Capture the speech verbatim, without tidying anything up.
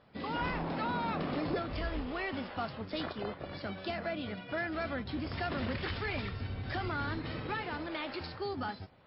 There's no telling where this bus will take you, so get ready to burn rubber to discover with the Prince. Come on, ride on the Magic School Bus.